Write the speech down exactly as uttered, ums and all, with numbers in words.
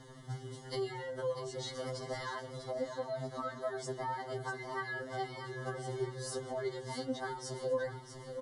Supporting a paying child support.